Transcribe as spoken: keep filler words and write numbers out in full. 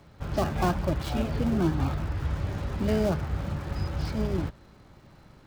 จะปรากฏชื่อขึ้นมาเลือกชื่อ